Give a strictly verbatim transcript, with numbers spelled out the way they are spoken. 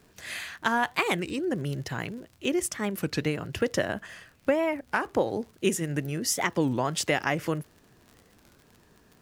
Uh, and in the meantime, it is time for Today on Twitter, where Apple is in the news. Apple launched their iPhone